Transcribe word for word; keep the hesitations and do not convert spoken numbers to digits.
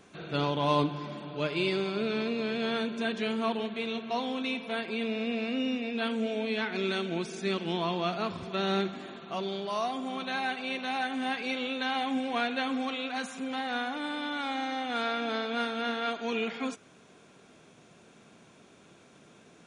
وإن تجهر بالقول فإنه يعلم السر وأخفى الله لا إله إلا هو له الأسماء الحسنى